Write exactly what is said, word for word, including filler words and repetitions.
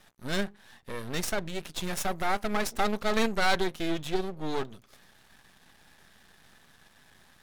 né? É, nem sabia que tinha essa data, mas está no calendário aqui, o Dia do Gordo.